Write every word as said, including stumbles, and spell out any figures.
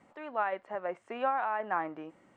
Three lights have a C R I ninety.